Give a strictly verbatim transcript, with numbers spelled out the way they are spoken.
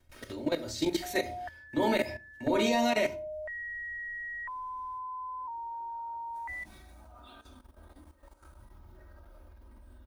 お前の新規性、飲め、盛り上がれ。